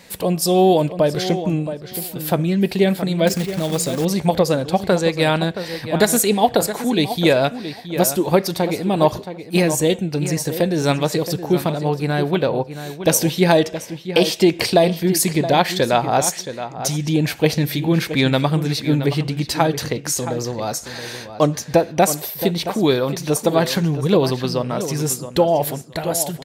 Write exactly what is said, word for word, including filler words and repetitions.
und so und, und bei, so bestimmten und bei bestimmten Familienmitgliedern von ihm weiß ich nicht genau, was da los ist. Ich mochte auch seine Tochter sehr gerne. Und das ist eben auch das Coole hier, was du heutzutage immer noch eher selten dann siehst du Fantasy-Sachen, was ich auch so cool fand am Original Willow, dass du hier halt echte, kleinwüchsige Darsteller hast, die die entsprechenden Figuren spielen und dann machen sie nicht irgendwelche Digitaltricks oder sowas. Und da, das finde ich cool. Und das, da war halt schon in Willow so besonders, dieses Dorf und da hast du